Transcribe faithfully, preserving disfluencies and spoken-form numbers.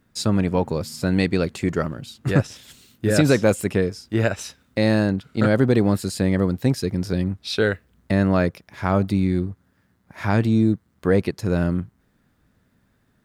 so many vocalists and maybe like two drummers. Yes. Yes. It seems like that's the case. Yes. And, you know, everybody wants to sing. Everyone thinks they can sing. Sure. And like, how do you, how do you break it to them